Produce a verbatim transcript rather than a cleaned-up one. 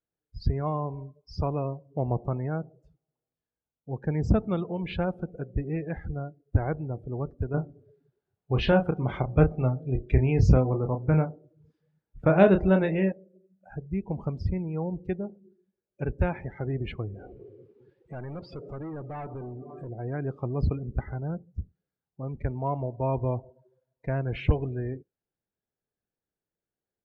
صيام، صلاة ومطنيات. وكنيستنا الأم شافت قد إيه إحنا تعبنا في الوقت ده، وشافت محبتنا للكنيسة ولربنا، فقالت لنا إيه، هديكم خمسين يوم كده ارتاح يا حبيبي شوية. يعني نفس الطريقة بعد العيال يخلصوا الامتحانات، ويمكن ماما وبابا كان الشغل